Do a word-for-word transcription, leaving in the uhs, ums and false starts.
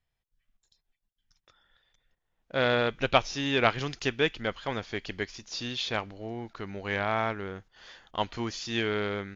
Euh, la partie, la région de Québec, mais après on a fait Québec City, Sherbrooke, Montréal, euh, un peu aussi euh,